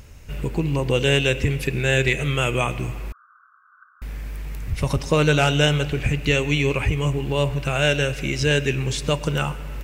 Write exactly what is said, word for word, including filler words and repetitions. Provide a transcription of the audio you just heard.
وكل ضلالة في النار. أما بعد، فقد قال العلامة الحجاوي رحمه الله تعالى في زاد المستقنع: